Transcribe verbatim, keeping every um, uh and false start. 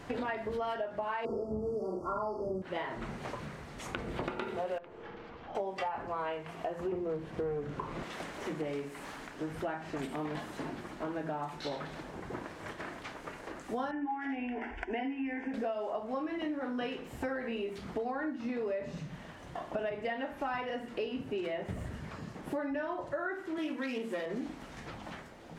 My blood abide in me and I in them. Let us hold that line as we move through today's reflection on the, on the gospel. One morning, many years ago, a woman in her late thirties, born Jewish, but identified as atheist, for no earthly reason,